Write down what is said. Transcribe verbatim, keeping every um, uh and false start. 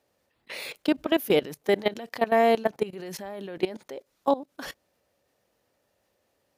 ¿Qué prefieres, tener la cara de la tigresa del oriente o